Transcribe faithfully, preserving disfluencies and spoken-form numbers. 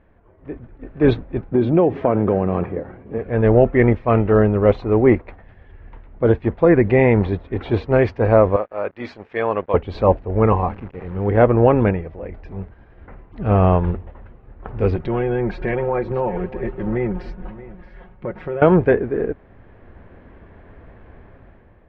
there's there's no fun going on here, and there won't be any fun during the rest of the week. But if you play the games, it, it's just nice to have a, a decent feeling about yourself to win a hockey game, and we haven't won many of late. And, um, does it do anything standing-wise? No, it, it, it means. But for them, they, they,